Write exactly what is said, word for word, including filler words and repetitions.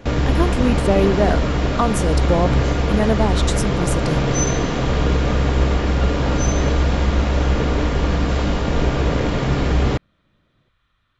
"I can't read very well," answered Bob in unabashed simplicity.